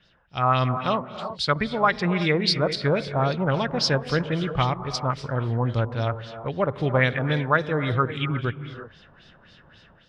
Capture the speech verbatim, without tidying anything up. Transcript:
Um, oh, some people like Tahiti eighty, so that's good. Uh, you know, like I said, French indie pop, it's not for everyone, but uh, but what a cool band. And then right there you heard Edie Brick.